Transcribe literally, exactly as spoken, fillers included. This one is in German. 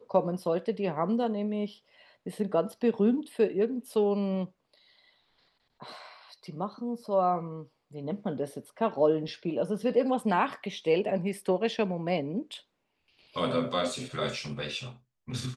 kommen sollte. Die haben da nämlich, die sind ganz berühmt für irgend so ein, die machen so ein, wie nennt man das jetzt, kein Rollenspiel. Also es wird irgendwas nachgestellt, ein historischer Moment. Aber da weiß ich vielleicht schon welcher.